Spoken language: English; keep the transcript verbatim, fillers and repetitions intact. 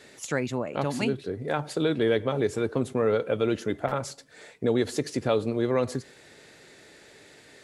straight away, don't we? Absolutely, yeah, absolutely. Like Malia said, it comes from our evolutionary past. You know, we have sixty thousand, we have around sixty